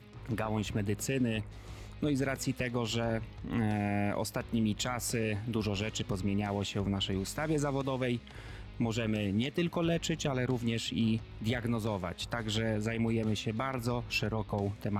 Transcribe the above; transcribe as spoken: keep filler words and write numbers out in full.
gałąź medycyny. No i z racji tego, że e, ostatnimi czasy dużo rzeczy pozmieniało się w naszej ustawie zawodowej, możemy nie tylko leczyć, ale również i diagnozować. Także zajmujemy się bardzo szeroką tematyką